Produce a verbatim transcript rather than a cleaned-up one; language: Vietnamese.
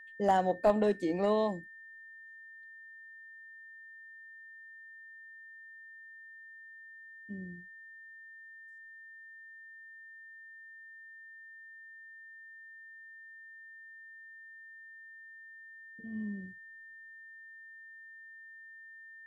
Là một công đôi chuyện luôn. Ừ. Ừ.